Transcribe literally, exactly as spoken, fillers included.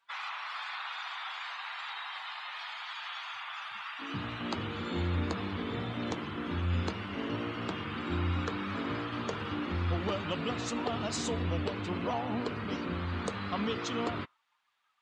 Well, bless my soul, what's wrong with me? I met you like